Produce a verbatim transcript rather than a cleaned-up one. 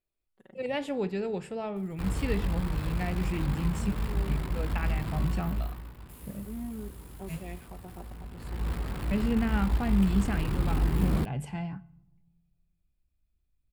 对，但是我觉得我说到容器的时候，你应该就是已经清楚一个大概方向了。对，嗯，OK，好的，好的，好的，行。还是那换你想一个吧，然后我来猜呀。